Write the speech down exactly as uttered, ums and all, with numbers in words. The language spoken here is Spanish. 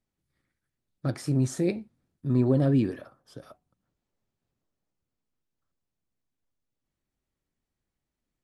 Maximicé mi buena vibra. O sea,